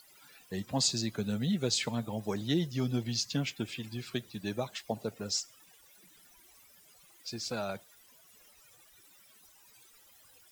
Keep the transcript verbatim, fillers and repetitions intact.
Et il prend ses économies, il va sur un grand voilier, il dit au novice, tiens, je te file du fric, tu débarques, je prends ta place. C'est ça.